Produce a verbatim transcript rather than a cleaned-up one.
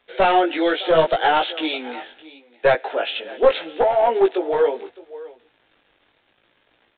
found yourself asking that question? What's wrong with the world?